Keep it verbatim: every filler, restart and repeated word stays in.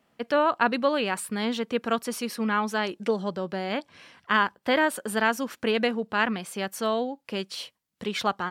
To, aby bolo jasné, že tie procesy sú naozaj dlhodobé a teraz zrazu v priebehu pár mesiacov, keď prišla